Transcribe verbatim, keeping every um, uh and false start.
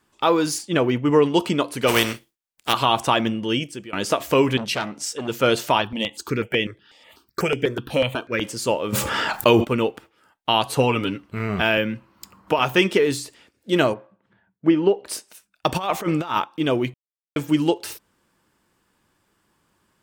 I was, you know, we, we were unlucky not to go in at half-time in the lead, to be honest. That Foden chance in the first five minutes could have been could have been the perfect way to sort of open up our tournament. Mm. Um, but I think it is, you know, we looked, apart from that, you know, we if we looked